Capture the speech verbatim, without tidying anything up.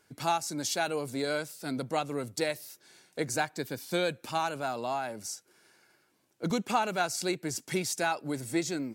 pass in the shadow of the earth, and the brother of death exacteth a third part of our lives. A good part of our sleep is pieced out with vision